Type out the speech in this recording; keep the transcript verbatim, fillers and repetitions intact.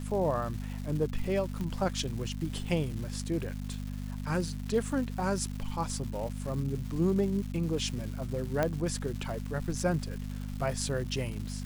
form and the pale complexion which became a student. As different as possible from the blooming Englishman of the red-whiskered type represented by Sir James